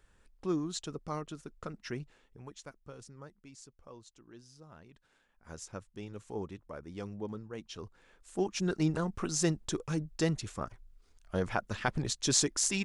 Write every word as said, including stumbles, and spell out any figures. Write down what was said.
Clues to the part of the country in which that person might be supposed to reside, as have been afforded by the young woman Rachel, fortunately now present to identify. I have had the happiness to succeed